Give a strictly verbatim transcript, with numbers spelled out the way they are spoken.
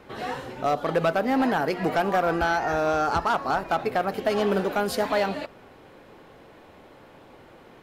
Uh, perdebatannya menarik bukan karena apa-apa, uh, tapi karena kita ingin menentukan siapa yang